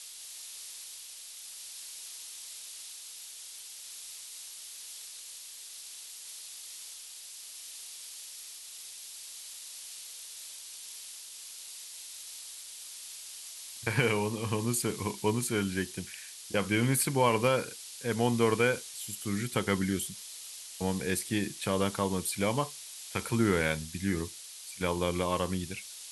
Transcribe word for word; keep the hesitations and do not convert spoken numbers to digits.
Onu, onu, sö- onu söyleyecektim. Ya birincisi bu arada M on dörde susturucu takabiliyorsun. Tamam eski çağdan kalma bir silah ama takılıyor yani biliyorum. Silahlarla aram iyidir.